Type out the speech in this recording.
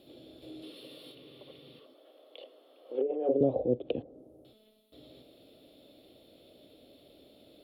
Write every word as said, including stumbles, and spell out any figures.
Время в находке.